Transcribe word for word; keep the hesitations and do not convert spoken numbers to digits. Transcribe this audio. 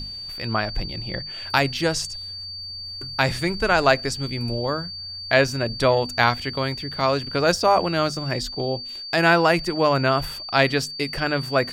in my opinion here. I just, I think that I like this movie more as an adult after going through college because I saw it when I was in high school and I liked it well enough. I just, it kind of like